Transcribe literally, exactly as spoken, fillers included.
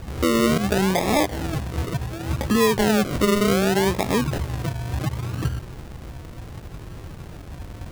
that, you're going to